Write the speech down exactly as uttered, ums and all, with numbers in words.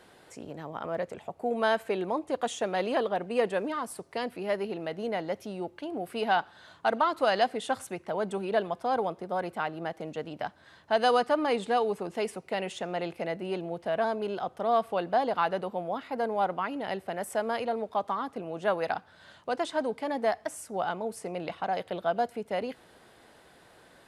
وأمرت الحكومة في المنطقة الشمالية الغربية جميع السكان في هذه المدينة التي يقيم فيها أربعة آلاف شخص بالتوجه إلى المطار وانتظار تعليمات جديدة. هذا وتم إجلاء ثلثي سكان الشمال الكندي المترامي الأطراف والبالغ عددهم واحد وأربعين ألف نسمة إلى المقاطعات المجاورة. وتشهد كندا أسوأ موسم لحرائق الغابات في تاريخ